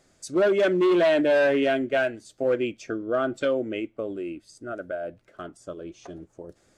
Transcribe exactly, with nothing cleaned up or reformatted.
It's William Nylander, Young Guns for the Toronto Maple Leafs. Not a bad consolation for